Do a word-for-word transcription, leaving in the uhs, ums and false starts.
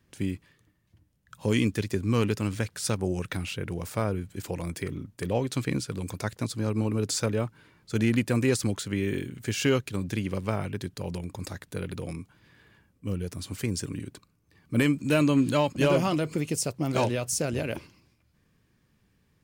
Vi har ju inte riktigt möjligheten att växa vår kanske då affär i förhållande till det laget som finns eller de kontakterna som vi har möjlighet att sälja. Så det är lite av det som också vi försöker att driva värdet av de kontakter eller de möjligheterna som finns inom ljud. Men det, den de, ja, Men det jag, handlar på vilket sätt man väljer ja. att sälja det.